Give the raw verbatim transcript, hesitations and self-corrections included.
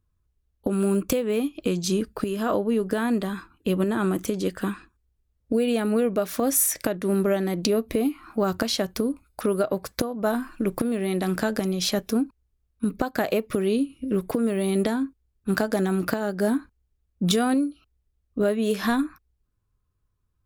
omu ntebe egi kwiha obu Uganda ebona amategeka. William Wilberforce Kadumbura na Diop wakashatu kuruga October rukumi rwenda nkaaga n'eshatu mpaka April rukumi rwenda nkaaga na mukaaga. John babiha